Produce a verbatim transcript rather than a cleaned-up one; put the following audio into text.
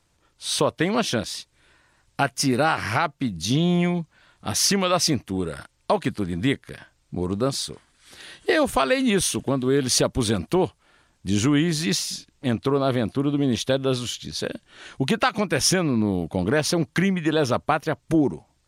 Só tem uma chance: atirar rapidinho, acima da cintura. Ao que tudo indica, Moro dançou. E eu falei nisso quando ele se aposentou de juiz e entrou na aventura do Ministério da Justiça. O que está acontecendo no Congresso é um crime de lesa-pátria puro.